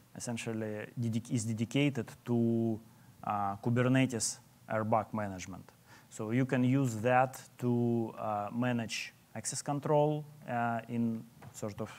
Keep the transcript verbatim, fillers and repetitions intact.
essentially dedic is dedicated to uh, Kubernetes airbag management. So you can use that to uh, manage access control uh, in sort of